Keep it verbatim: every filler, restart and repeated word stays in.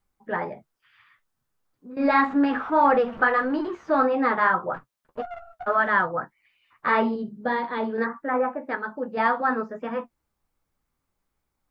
playa. Las mejores para mí son en Aragua, en Aragua. Ahí va- hay unas playas que se llama Cuyagua, no sé si has